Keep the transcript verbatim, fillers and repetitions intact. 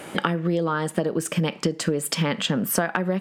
I realized that it was connected to his tantrums. So I reckon